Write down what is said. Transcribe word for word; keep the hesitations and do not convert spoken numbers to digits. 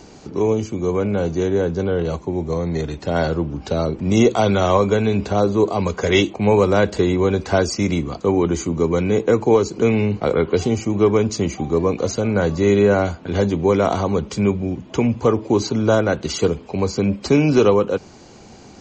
Tsohon shugaban Najeriya Janar Yakubu Gowon mai ritaya rubuta, ni a nawa ganin ta zo a makare kuma ba za ta yi wani tasiri ba, saboda shugabannin ECOWAS din a ƙarƙashin shugabancin shugaban ƙasar Najeriya Alhaji Bola Ahmed Tinubu tun farko sun lalata shirin kuma sun tunzura waɗanda